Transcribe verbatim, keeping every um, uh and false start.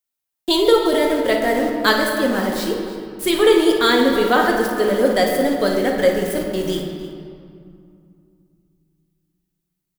హిందూ పురాణం ప్రకారం అగస్త్య మహర్షి శివుడిని ఆయన వివాహ దుస్తులలో దర్శనం పొందిన ప్రదేశం ఇది.